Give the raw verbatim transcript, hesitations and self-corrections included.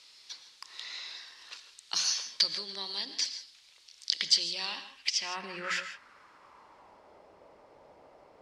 To był moment, gdzie ja chciałam już